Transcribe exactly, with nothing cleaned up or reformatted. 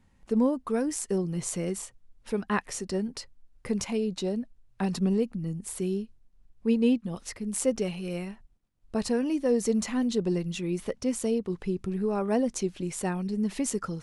The more gross illnesses, from accident, contagion, and malignancy, we need not consider here, but only those intangible injuries that disable people who are relatively sound in the physical